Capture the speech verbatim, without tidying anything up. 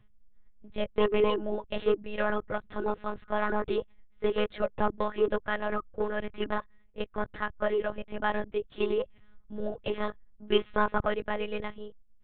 ଯେତେବେଳେ ମୁଁ ଏହି ବିରଳ ପ୍ରଥମ ସଂସ୍କରଣଟି ସେହି ଛୋଟ ବହି ଦୋକାନର କୋଣରେ ଥିବା ଏକ ଥାକରେ ରହିଥିବାର ଦେଖିଲି, ମୁଁ ଏହା ବିଶ୍ୱାସ କରିପାରିଲି ନାହିଁ।